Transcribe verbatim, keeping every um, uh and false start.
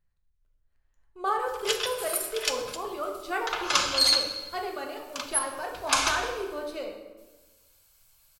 મારો cryptocurrency portfolio ઝડપથી વધ્યો છે અને મને ઊંચાઈ પર પહોંચાડી દીધો છે.